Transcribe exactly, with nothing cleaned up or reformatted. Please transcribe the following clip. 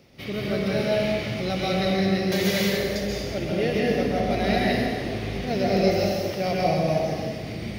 सूरत बंदा अल्लाह पाक ने जिंदगी और ये जो बता बनाया है इतना ज़्यादा क्या बात है।